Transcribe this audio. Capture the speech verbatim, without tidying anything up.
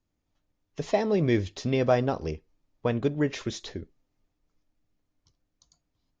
The family moved to nearby Nutley when Goodrich was two.